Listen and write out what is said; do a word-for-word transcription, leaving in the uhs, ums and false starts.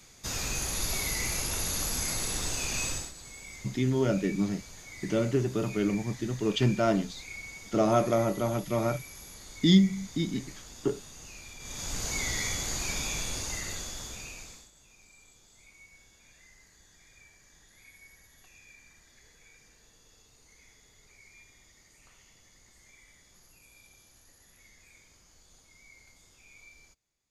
Continuo durante, no sé, literalmente se puede romper el lomo continuo por ochenta años. Trabajar, trabajar, trabajar, trabajar. Y, y, y